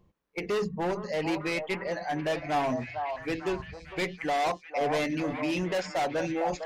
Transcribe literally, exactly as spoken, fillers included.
It is both elevated and underground, with Whitlock Avenue being the southernmost